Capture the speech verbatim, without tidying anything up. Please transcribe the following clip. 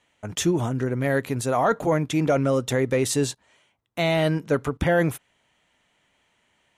Around two hundred Americans that are quarantined on military bases, and they're preparing